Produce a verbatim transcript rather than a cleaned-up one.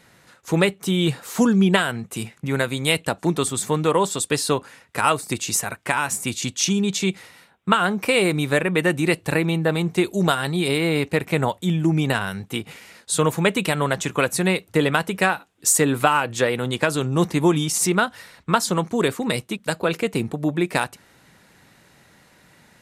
Fumetti fulminanti di una vignetta appunto su sfondo rosso, spesso caustici, sarcastici, cinici, ma anche, mi verrebbe da dire, tremendamente umani e, perché no, illuminanti. Sono fumetti che hanno una circolazione telematica selvaggia e in ogni caso notevolissima, ma sono pure fumetti da qualche tempo pubblicati.